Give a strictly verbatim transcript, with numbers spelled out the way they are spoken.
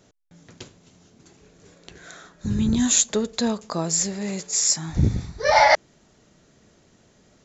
у меня что то оказывается